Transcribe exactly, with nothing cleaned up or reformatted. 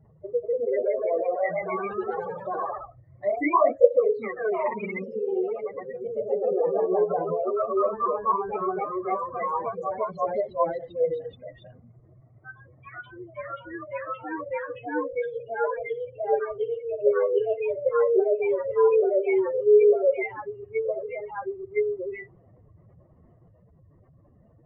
similar situation is happening in T V, and this is a restriction.